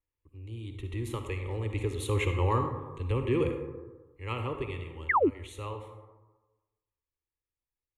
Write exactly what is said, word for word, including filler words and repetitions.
need to do something only because of social norm, then don't do it. You're not helping anyone, not yourself.